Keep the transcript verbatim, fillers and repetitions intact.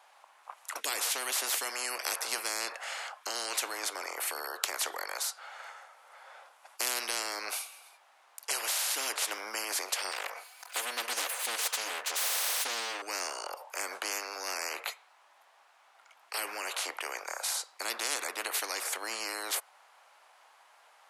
buy services from you at the event, all to raise money for cancer awareness. And um, it was such an amazing time. I remember that first year just so well, and being like, I want to keep doing this. And I did. I did it for like three years.